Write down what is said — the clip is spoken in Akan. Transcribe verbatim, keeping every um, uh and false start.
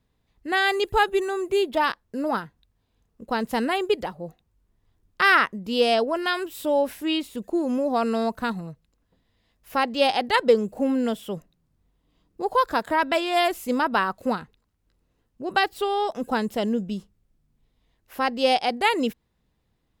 Na nipa binom di dwa no a nkwantanan bi da hɔ a de wonam so free sukuu mu hɔ no ka ho. Fa de ɛda benkum no so. Wokɔ kakra bɛyɛ sima baako a wobɛto nkwantanu bi. Fa de ɛda ni